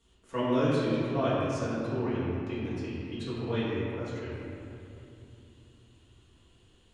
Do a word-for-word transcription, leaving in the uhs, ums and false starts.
From those who declined the senatorian dignity, he took away the equestrian.